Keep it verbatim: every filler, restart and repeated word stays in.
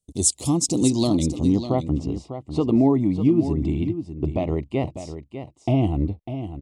is constantly learning from your preferences. So the more you use Indeed, the better it gets. And